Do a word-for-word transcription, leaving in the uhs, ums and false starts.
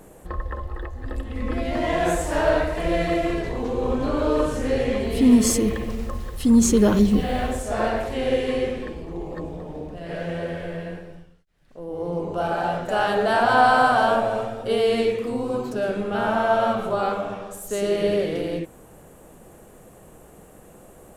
Finissez, finissez d'arriver. Ô Batala, écoute ma voix, c'est